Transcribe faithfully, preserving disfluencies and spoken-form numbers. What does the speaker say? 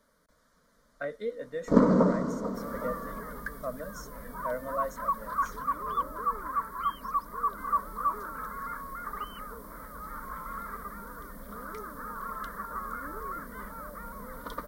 I ate a dish with rice, spaghetti, hummus, and caramelized onions.